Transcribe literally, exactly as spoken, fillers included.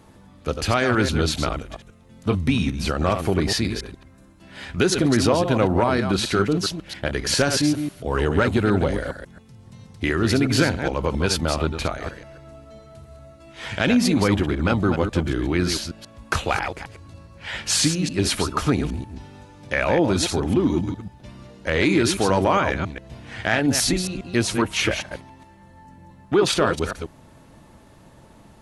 The tire is mismounted. The beads are not fully seated. This can result in a ride disturbance and excessive or irregular wear. Here is an example of a mismounted tire. An easy way to remember what to do is CLAP. C is for clean, L is for lube, A is for align, and C is for check. We'll start with